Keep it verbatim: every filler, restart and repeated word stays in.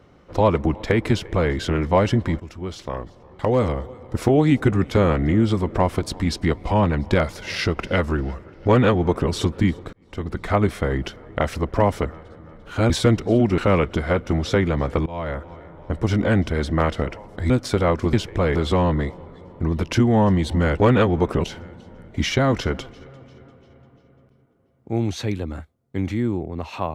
Talib would take his place in inviting people to Islam. However, before he could return, news of the Prophet's peace be upon him death shook everyone. When Abu Bakr al-Siddiq took the caliphate after the Prophet, Khalid sent older Khalid to head to Musaylama the liar and put an end to his martyrdom. Khalid set out with his place his army, and when the two armies met, when Abu Bakr, he shouted, O Musaylama, and you on the heart.